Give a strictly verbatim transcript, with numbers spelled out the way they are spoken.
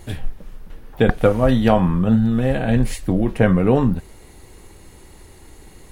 Dette var jammen med en stor temmelond.